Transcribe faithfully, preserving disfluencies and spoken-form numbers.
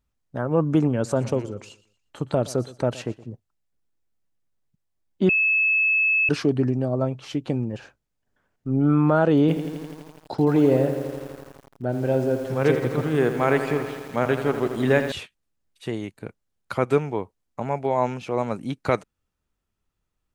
Yani bu bilmiyorsan Hı çok hı. zor. Tutarsa tutar şekli. İlk yarış ödülünü alan kişi kimdir? Marie Curie. Ben biraz da Türkçe Marie kötü. Curie, Marie Curie, Marie Curie bu ilaç şeyi. ka- Kadın bu. Ama bu almış olamaz. İlk kadın.